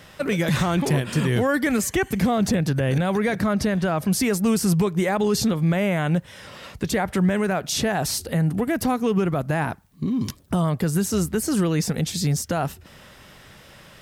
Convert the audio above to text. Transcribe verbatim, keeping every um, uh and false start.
We got content to do. We're going to skip the content today. Now, we got content uh, from C S Lewis's book, The Abolition of Man, the chapter Men Without Chest, and we're going to talk a little bit about that because mm. uh, this is this is really some interesting stuff.